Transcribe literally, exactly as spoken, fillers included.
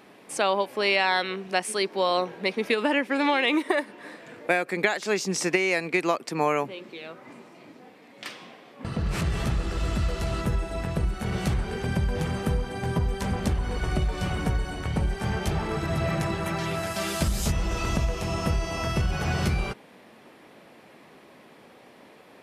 So hopefully um, that sleep will make me feel better for the morning. Well, congratulations today and good luck tomorrow. Thank you.